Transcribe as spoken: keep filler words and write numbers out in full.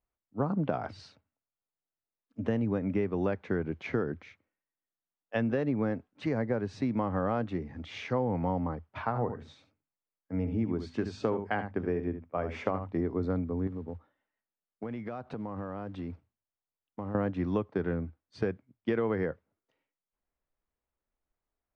Ram Dass. Then he went and gave a lecture at a church. And then he went, gee, I got to see Maharaji and show him all my powers. I mean, he was just so activated by Shakti, it was unbelievable. When he got to Maharaji, Maharaji looked at him, said, get over here.